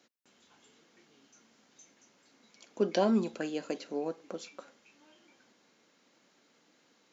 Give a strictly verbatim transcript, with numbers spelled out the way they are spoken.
куда мне поехать в отпуск